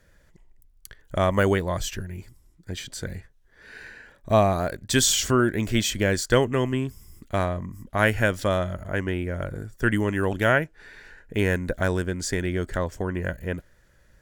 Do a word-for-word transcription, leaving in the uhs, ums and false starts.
Uh, my weight loss journey, I should say. Uh, just for, in case you guys don't know me, um, I have, uh, I'm a uh, thirty-one year old guy, and I live in San Diego, California, and